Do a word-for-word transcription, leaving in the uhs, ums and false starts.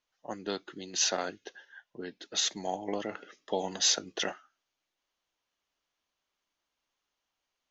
On the queenside with a smaller pawn center.